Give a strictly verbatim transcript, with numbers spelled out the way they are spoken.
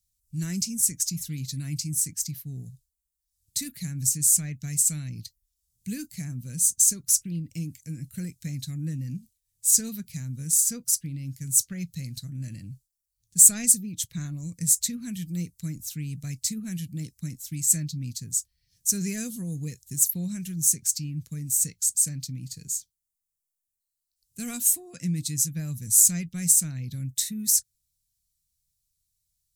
nineteen sixty-three to nineteen sixty-four. Two canvases side by side. Blue canvas, silkscreen ink and acrylic paint on linen. Silver canvas, silkscreen ink and spray paint on linen. The size of each panel is two hundred eight point three by two hundred eight point three centimetres, so the overall width is four hundred sixteen point six centimetres. There are four images of Elvis side by side on two